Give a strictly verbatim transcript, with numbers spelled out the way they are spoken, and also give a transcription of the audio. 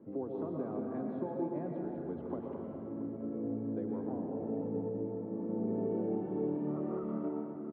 for sundown and saw the answer to his question. They were home.